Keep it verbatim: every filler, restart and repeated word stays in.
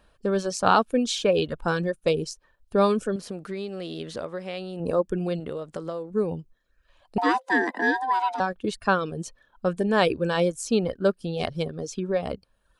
There was a softened shade upon her face, thrown from some green leaves overhanging the open window of the low room. And I thought all the way to Doctor's Commons of the night when I had seen it looking at him as he read.